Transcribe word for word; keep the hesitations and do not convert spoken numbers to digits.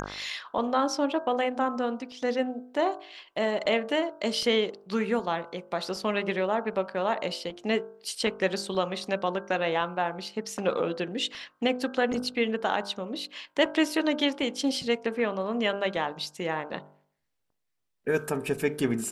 Ondan sonra balayından döndüklerinde, eee, evde eşeği duyuyorlar ilk başta. Sonra giriyorlar, bir bakıyorlar eşek ne çiçekleri sulamış, ne balıklara yem vermiş, hepsini öldürmüş. Mektupların hiçbirini de açmamış. Depresyona girdiği için Şirek'le Fiona'nın yanına gelmişti yani. Evet, tam köpek gibiydi